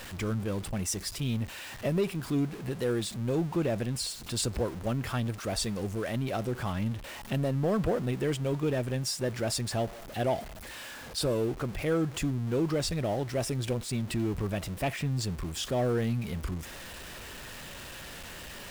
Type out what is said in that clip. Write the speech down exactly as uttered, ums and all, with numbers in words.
Durnville twenty sixteen, and they conclude that there is no good evidence to support one kind of dressing over any other kind, and then more importantly, there's no good evidence that dressings help at all. So compared to no dressing at all, dressings don't seem to prevent infections, improve scarring, improve